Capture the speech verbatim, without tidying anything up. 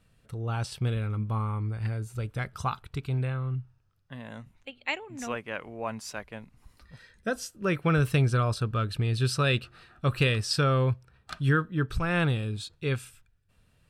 the last minute on a bomb that has like that clock ticking down. Yeah. Like, I don't know. It's like at one second. That's like one of the things that also bugs me is just like, okay, so your your plan is if